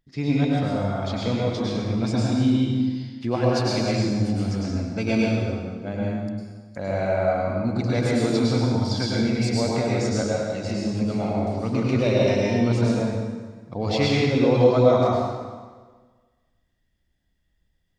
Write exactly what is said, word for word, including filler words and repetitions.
كتير هناك فعشان كده ما كنتش باسافر. مثلًا في في واحد اسمه مثلًا ده جامد أوي فاهم؟ آآ ممكن تلاقي فيه دلوقتي مثلًا خمستاشر جنيه الأسبوع كده بس لأ، لذيذ وكده معروف، الراجل كده يعني إيه مثلًا هو شيف كده اللي هو